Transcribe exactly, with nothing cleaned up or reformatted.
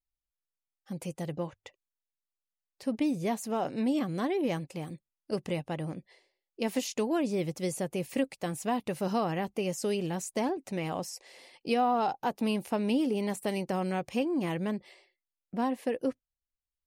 Han tittade bort. Tobias, vad menar du egentligen? Upprepade hon. Jag förstår givetvis att det är fruktansvärt att få höra att det är så illa ställt med oss. Ja, att min familj nästan inte har några pengar, men varför upp